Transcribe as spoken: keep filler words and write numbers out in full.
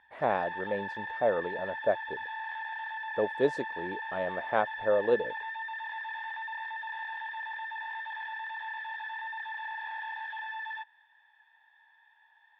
pad remains entirely unaffected, though physically I am a half paralytic.